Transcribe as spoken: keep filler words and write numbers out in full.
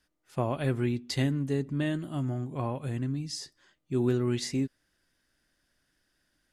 For every ten dead men among our enemies, you will receive